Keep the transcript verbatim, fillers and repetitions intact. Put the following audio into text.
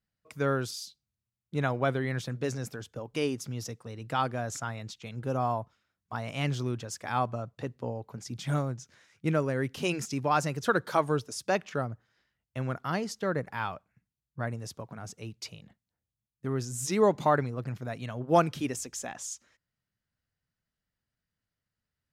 there's, you know, whether you're interested in business, there's Bill Gates, music, Lady Gaga, science, Jane Goodall, Maya Angelou, Jessica Alba, Pitbull, Quincy Jones, you know, Larry King, Steve Wozniak. It sort of covers the spectrum. And when I started out writing this book when I was eighteen, there was zero part of me looking for that, you know, one key to success.